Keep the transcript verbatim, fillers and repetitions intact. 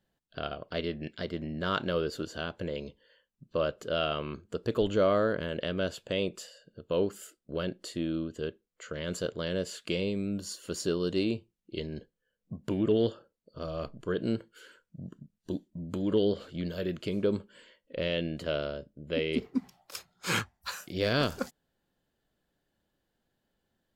Uh, I didn't. I did not know this was happening, but um, the Pickle Jar and M S Paint both went to the Transatlantis Games facility in Bootle, uh, Britain, Bo- Bootle, United Kingdom, and uh, they, yeah.